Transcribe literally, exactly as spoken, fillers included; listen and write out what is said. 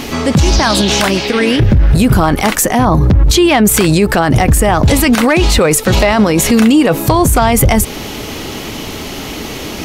The two thousand twenty-three Yukon X L. G M C Yukon X L is a great choice for families who need a full-size S U V.